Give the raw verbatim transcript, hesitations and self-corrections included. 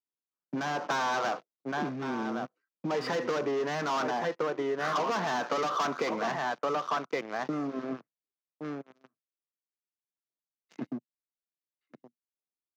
หน้าตาแบบ หน้าตาแบบ ไม่ใช่ตัวดีแน่นอนไม่ใช่ตัวดีแน่นอน เขาก็หาตัวละครเก่งนะ หาตัวละครเก่งนะ อืม อืม